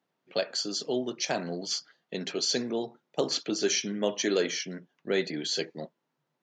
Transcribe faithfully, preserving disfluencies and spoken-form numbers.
plexes all the channels into a single pulse position modulation radio signal.